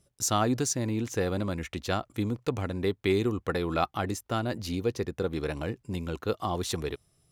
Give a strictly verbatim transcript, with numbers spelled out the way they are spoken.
സായുധസേനയിൽ സേവനമനുഷ്ഠിച്ച വിമുക്തഭടന്റെ പേരുൾപ്പെടെയുള്ള അടിസ്ഥാന ജീവചരിത്രവിവരങ്ങൾ നിങ്ങൾക്ക് ആവശ്യം വരും.